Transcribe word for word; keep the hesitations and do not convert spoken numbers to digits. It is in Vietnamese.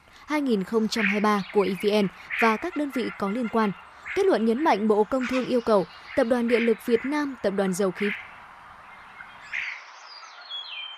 hai nghìn không trăm hai mươi ba của e vê en và các đơn vị có liên quan. Kết luận nhấn mạnh Bộ Công Thương yêu cầu Tập đoàn Điện lực Việt Nam, Tập đoàn Dầu khí